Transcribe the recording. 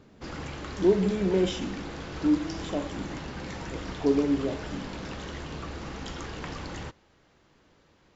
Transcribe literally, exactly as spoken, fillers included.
Mugi Meshi Kuchiki Okonomiyaki